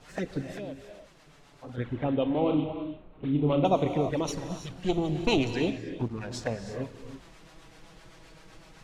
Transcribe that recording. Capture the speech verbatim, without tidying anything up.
Ecco, replicando a Mori, che gli domandava perché lo chiamassero piemontese, pur non essendo,